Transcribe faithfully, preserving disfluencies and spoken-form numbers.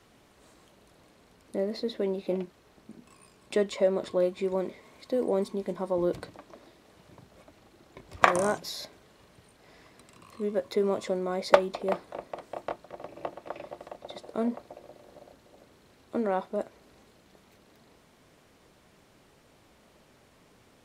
Now this is when you can judge how much legs you want. Just do it once and you can have a look. Now that's a wee bit too much on my side here. Just un unwrap it.